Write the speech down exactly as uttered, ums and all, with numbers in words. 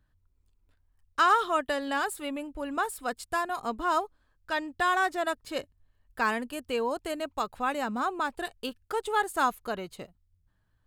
આ હોટલના સ્વિમિંગ પૂલમાં સ્વચ્છતાનો અભાવ કંટાળાજનક છે કારણ કે તેઓ તેને પખવાડિયામાં માત્ર એક જ વાર સાફ કરે છે.